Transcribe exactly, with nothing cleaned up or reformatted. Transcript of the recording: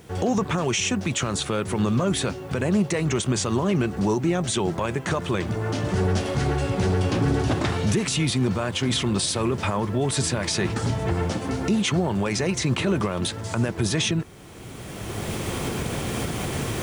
All the power should be transferred from the motor, but any dangerous misalignment will be absorbed by the coupling. Dick's using the batteries from the solar-powered water taxi. Each one weighs eighteen kilograms and their position